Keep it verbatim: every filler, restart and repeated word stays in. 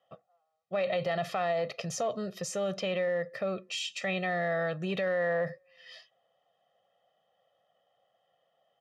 white identified consultant, facilitator, coach, trainer, leader.